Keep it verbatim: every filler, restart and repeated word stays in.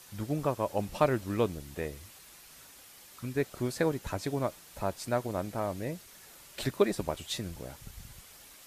누군가가 언파를 눌렀는데 근데 그 세월이 다 지고 나, 다 지나고 난 다음에 길거리에서 마주치는 거야.